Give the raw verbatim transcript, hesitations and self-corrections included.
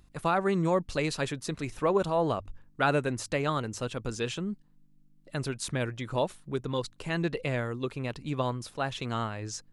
If I were in your place, I should simply throw it all up, rather than stay on in such a position," answered Smerdukov with the most candid air, looking at Ivan's flashing eyes.